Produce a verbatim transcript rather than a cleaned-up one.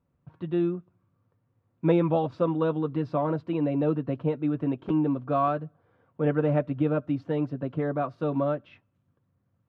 to do may involve some level of dishonesty, and they know that they can't be within the kingdom of God whenever they have to give up these things that they care about so much.